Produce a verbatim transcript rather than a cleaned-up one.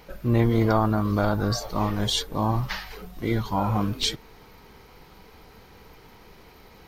نمیدانم بعد از دانشگاه میخواهم چه کنم.